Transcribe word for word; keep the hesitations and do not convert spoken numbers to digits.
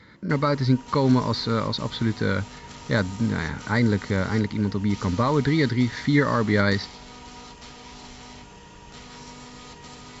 naar buiten zien komen als, uh, als absolute, ja, nou ja, eindelijk, uh, eindelijk iemand op wie je kan bouwen. drie uit drie, vier R B I's.